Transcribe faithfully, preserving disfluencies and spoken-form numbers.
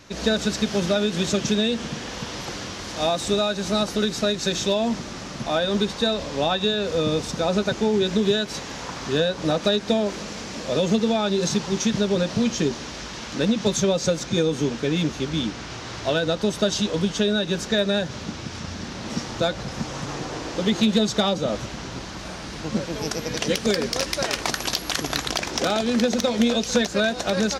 Chtěl všechny pozdravit z Vysočiny a jsem rád, že se nás tolik starých sešlo a jenom bych chtěl vládě vzkázat takovou jednu věc, že na tato rozhodování, jestli půjčit nebo nepůjčit, není potřeba selský rozum, který jim chybí, ale na to stačí obyčejné dětské ne. Tak to bych jim chtěl vzkázat. Děkuji. Já vím, že se to umí od třech let a dnes